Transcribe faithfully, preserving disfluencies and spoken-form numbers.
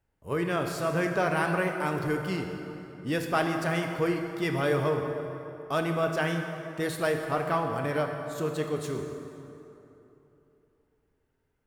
होइन, सधैँ त राम्रै आउँथ्यो कि, यसपालि चाहिँ खोइ के भयो हौ, अनि म चाहिँ त्यसलाई फर्काउँ भनेर सोचेको छु।